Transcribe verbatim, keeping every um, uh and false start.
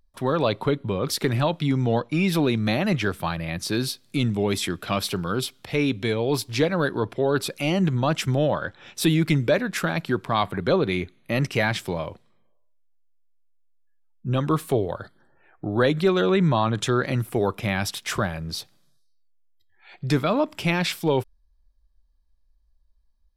Software like QuickBooks can help you more easily manage your finances, invoice your customers, pay bills, generate reports, and much more, so you can better track your profitability and cash flow. Number four, regularly monitor and forecast trends. Develop cash flow